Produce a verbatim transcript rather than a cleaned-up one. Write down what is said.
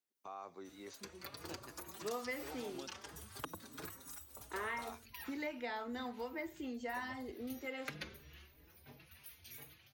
Ah, vou isso. Vou ver sim. Ai, que legal. Não, vou ver sim. Já me interessou.